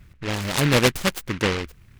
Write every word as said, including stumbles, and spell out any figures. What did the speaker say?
Why, I never touched the gold.